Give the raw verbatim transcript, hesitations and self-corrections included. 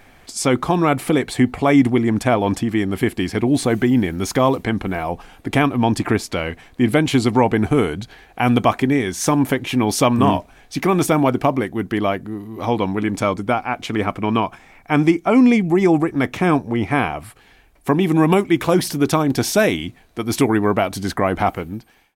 So Conrad Phillips, who played William Tell on T V in the fifties, had also been in The Scarlet Pimpernel, The Count of Monte Cristo, The Adventures of Robin Hood, and The Buccaneers, some fictional, some not. Mm. So you can understand why the public would be like, hold on, William Tell, did that actually happen or not? And the only real written account we have from even remotely close to the time to say that the story we're about to describe happened